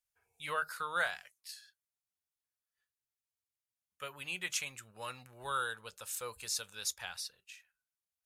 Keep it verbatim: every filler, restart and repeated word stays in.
You are correct. But we need to change one word with the focus of this passage.